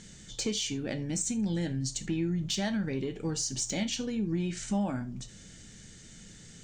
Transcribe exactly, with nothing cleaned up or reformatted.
tissue and missing limbs to be regenerated or substantially reformed.